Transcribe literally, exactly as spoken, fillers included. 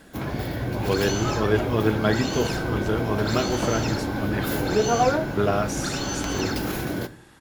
O del, o del, o del maguito, o del, o del mago Frank en su conejo, Blas.